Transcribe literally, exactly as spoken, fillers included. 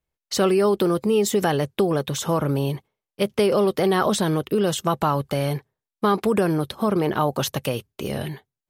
Se oli joutunut niin syvälle tuuletushormiin, ettei ollut enää osannut ylös vapauteen, vaan pudonnut hormin aukosta keittiöön.